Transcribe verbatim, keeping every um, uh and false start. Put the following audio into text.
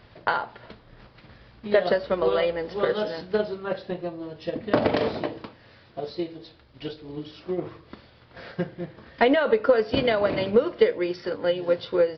up. Yeah, That's just from well, a layman's well, person. Well, that's, that's the next thing I'm going to check in. I'll see, if, I'll see if it's just a loose screw. I know, because, you know, when they moved it recently, which was